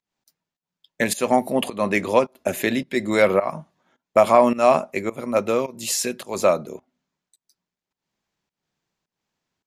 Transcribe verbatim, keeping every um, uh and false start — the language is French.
Elle se rencontre dans des grottes à Felipe Guerra, Barahona et Governador Dix-Sept Rosado.